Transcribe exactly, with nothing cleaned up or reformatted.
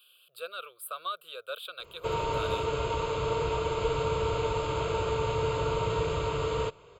ಜನರು ಸಮಾಧಿಯ ದರ್ಶನಕ್ಕೆ ಹೋಗುತ್ತಾರೆ.